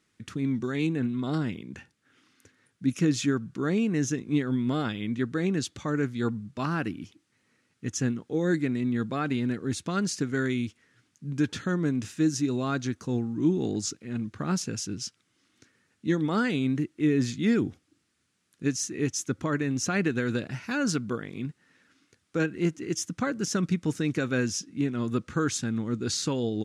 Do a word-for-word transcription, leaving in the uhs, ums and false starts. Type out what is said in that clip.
between brain and mind, because your brain isn't your mind. Your brain is part of your body. It's an organ in your body, and it responds to very determined physiological rules and processes. Your mind is you. It's it's the part inside of there that has a brain, but it, it's the part that some people think of as, you know, the person or the soul